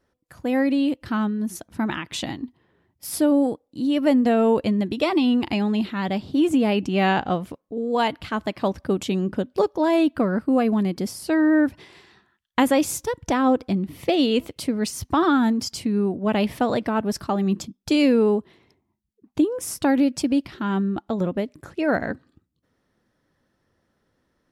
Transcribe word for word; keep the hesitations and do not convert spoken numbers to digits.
Clarity comes from action. So even though in the beginning I only had a hazy idea of what Catholic health coaching could look like or who I wanted to serve, as I stepped out in faith to respond to what I felt like God was calling me to do, things started to become a little bit clearer.